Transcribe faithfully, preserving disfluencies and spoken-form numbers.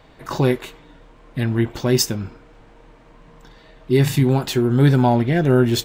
click and replace them. If you want to remove them all together, just